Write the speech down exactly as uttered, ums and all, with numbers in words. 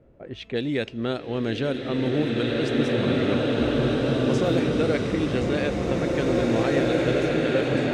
إشكالية الماء ومجال النهوض بالاستثمار. مصالح درك في الجزائر تتمكن من معاينة ثلاثة آلاف